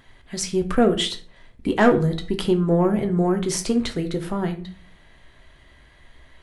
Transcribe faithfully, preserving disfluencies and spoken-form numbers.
As he approached, the outlet became more and more distinctly defined.